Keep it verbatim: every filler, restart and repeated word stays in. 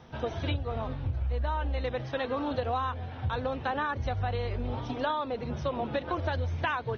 Costringono le donne e le persone con utero a allontanarsi, a fare chilometri, insomma un percorso ad ostacoli.